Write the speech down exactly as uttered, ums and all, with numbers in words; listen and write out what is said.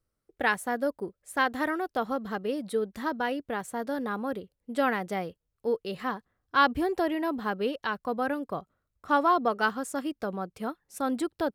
ପ୍ରାସାଦକୁ ସାଧାରଣତଃ ଭାବେ ଯୋଦ୍ଧାବାଇ ପ୍ରାସାଦ ନାମରେ ଜଣାଯାଏ ଓ ଏହା ଆଭ୍ୟନ୍ତରୀଣ ଭାବେ ଆକବରଙ୍କ ଖୱାବଗାହ ସହିତ ମଧ୍ୟ ସଂଯୁକ୍ତ ।